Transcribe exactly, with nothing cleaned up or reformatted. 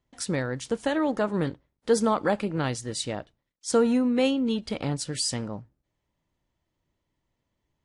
marriage, the federal government does not recognize this yet, so you may need to answer single.